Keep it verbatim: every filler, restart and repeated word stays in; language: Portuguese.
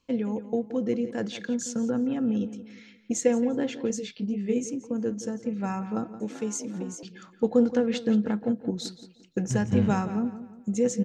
Melhor ou poderia estar descansando a minha mente. Isso é uma das coisas que de vez em quando eu desativava o Facebook, ou quando eu estava estudando para concurso. Eu Uhum. desativava, dizia assim: